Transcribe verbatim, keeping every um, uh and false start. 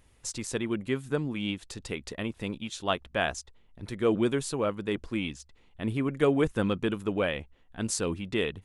He said he would give them leave to take to anything each liked best, and to go whithersoever they pleased, and he would go with them a bit of the way, and so he did.